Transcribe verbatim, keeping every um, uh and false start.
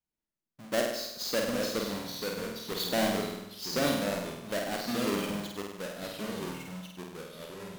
Next seven seconds responded. Send the accusations with the accusations with the utterance